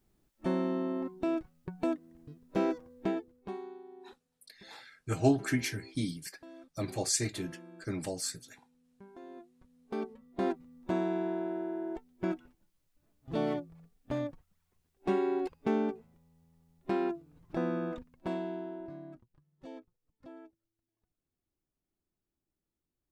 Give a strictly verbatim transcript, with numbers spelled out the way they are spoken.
The whole creature heaved and pulsated convulsively.